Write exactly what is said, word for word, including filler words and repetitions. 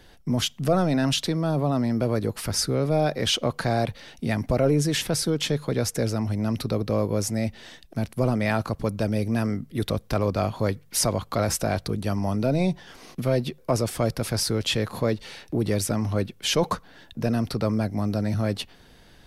Most valami nem stimmel, valamin be vagyok feszülve, és akár ilyen paralízis feszültség, hogy azt érzem, hogy nem tudok dolgozni, mert valami elkapott, de még nem jutott el oda, hogy szavakkal ezt el tudjam mondani, vagy az a fajta feszültség, hogy úgy érzem, hogy sok, de nem tudom megmondani, hogy